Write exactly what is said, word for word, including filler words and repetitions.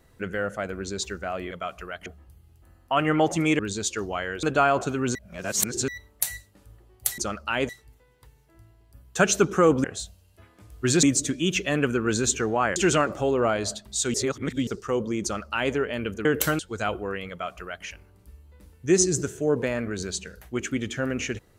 to verify the resistor value about direction. On your multimeter, resistor wires, the dial to the resistor. That's it's on either. Touch the probe leaders. Resistor leads to each end of the resistor wire. Resistors aren't polarized, so you see the probe leads on either end of the turns without worrying about direction. This is the four-band resistor, which we determined should